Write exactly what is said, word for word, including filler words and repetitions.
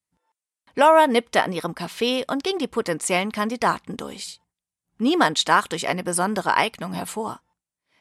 Laura nippte an ihrem Kaffee und ging die potenziellen Kandidaten durch. Niemand stach durch eine besondere Eignung hervor.